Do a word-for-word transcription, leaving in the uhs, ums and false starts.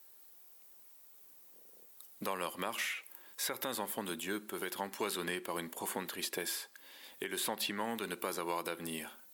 Dans leur marche, certains enfants de Dieu peuvent être empoisonnés par une profonde tristesse et le sentiment de ne pas avoir d'avenir.